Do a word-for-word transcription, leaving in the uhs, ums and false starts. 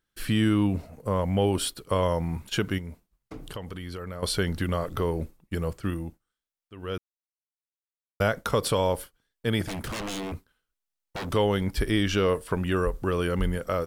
few, uh, most um, shipping companies are now saying do not go, you know, through the red. That cuts off anything coming, going to Asia from Europe, really. I mean, uh,